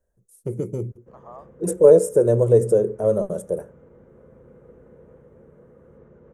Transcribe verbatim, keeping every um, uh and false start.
Ajá. Después tenemos la historia. Ah, no, espera.